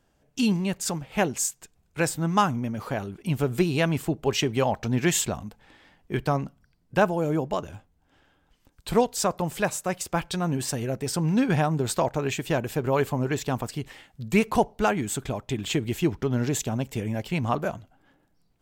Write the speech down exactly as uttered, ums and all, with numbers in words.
inget som helst resonemang med mig själv inför V M i fotboll tjugo arton i Ryssland, utan där var jag och jobbade. Trots att de flesta experterna nu säger att det som nu händer startade tjugofjärde februari från det ryska anfallskriget, det kopplar ju såklart till tjugo fjorton den ryska annekteringen av Krimhalvön.